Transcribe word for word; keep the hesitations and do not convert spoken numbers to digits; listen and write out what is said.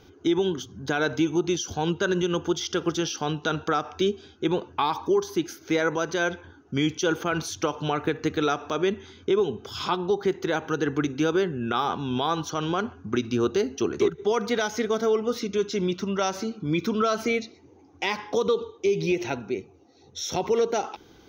এবং যারা দীর্ঘদিন সন্তানের জন্য প্রচেষ্টা করছেন সন্তান প্রাপ্তি, এবং আকস্মিক শেয়ার বাজার, মিউচুয়াল ফান্ড, স্টক মার্কেট থেকে লাভ পাবেন এবং ভাগ্যক্ষেত্রে আপনাদের বৃদ্ধি হবে, না মান সম্মান বৃদ্ধি হতে চলেছে। এরপর যে রাশির কথা বলবো সেটি হচ্ছে মিথুন রাশি। মিথুন রাশির এক কদম এগিয়ে থাকবে, সফলতা